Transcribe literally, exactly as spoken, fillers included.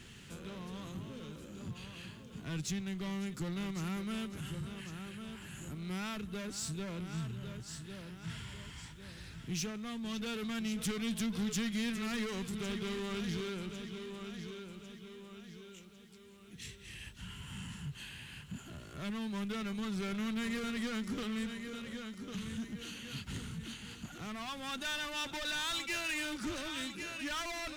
هرچی نگاه میکنم همه مرد دست دار. انشالله مادر من اینطوری تو کوچه گیر نیفتاده باشه. انا مادر ما زنونه گرگه کنید، انا مادر ما بلند گرگه کنید.